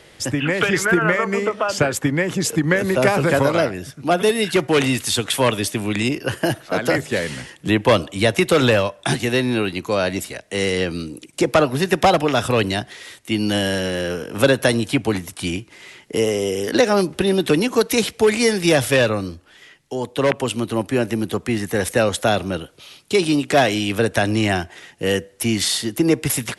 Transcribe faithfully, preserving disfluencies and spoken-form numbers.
Στην έχει στημένη, σας την έχει στημένη κάθε φορά. Μα δεν είναι και πολλοί της Οξφόρδης στη Βουλή. Αλήθεια είναι. Λοιπόν, γιατί το λέω και δεν είναι ειρωνικό, αλήθεια. Ε, και παρακολουθείτε πάρα πολλά χρόνια την ε, βρετανική πολιτική. Ε, λέγαμε πριν με τον Νίκο ότι έχει πολύ ενδιαφέρον ο τρόπος με τον οποίο αντιμετωπίζει τελευταία ο Στάρμερ και γενικά η Βρετανία ε, της, την επιθετικότητα